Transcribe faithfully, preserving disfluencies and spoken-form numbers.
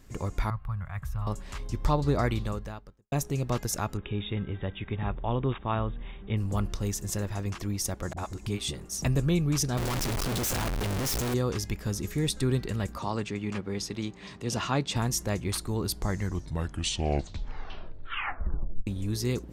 or PowerPoint or Excel. You probably already know that, but the best thing about this application is that you can have all of those files in one place instead of having three separate applications. And the main reason I want to include this app in this video is because if you're a student in like college or university, there's a high chance that your school is partnered with Microsoft. Use it